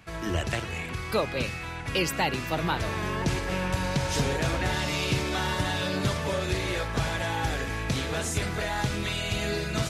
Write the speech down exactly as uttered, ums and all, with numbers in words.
La tarde. COPE. Estar informado. Yo era un animal, no podía parar. Iba siempre a mil, no